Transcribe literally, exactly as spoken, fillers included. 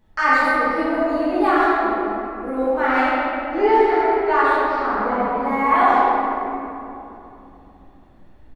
อ่านหนังสือพิมพ์วันนี้หรือยังรู้ไหมเลื่อนนาฬิกาสถานแล้ว